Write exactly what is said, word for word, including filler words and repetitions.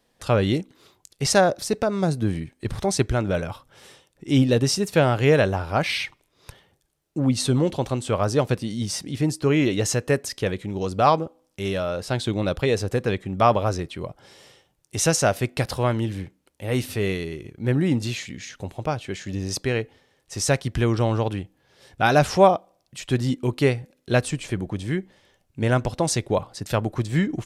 travailler. Et ça, c'est pas masse de vues. Et pourtant, c'est plein de valeur. Et il a décidé de faire un réel à l'arrache où il se montre en train de se raser. En fait, il, il fait une story, il y a sa tête qui est avec une grosse barbe. Et euh, cinq secondes après, il y a sa tête avec une barbe rasée, tu vois. Et ça, ça a fait quatre-vingt mille vues. Et là, il fait... Même lui, il me dit, je, je comprends pas, tu vois, je suis désespéré. C'est ça qui plaît aux gens aujourd'hui. Bah, à la fois, tu te dis, ok, là-dessus, tu fais beaucoup de vues. Mais l'important, c'est quoi ? C'est de faire beaucoup de vues ou